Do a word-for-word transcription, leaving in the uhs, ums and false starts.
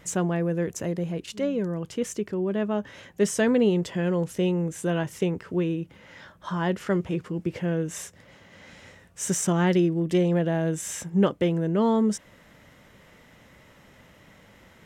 some way, whether it's A D H D or autistic or whatever. There's so many internal things that I think we hide from people because society will deem it as not being the norms.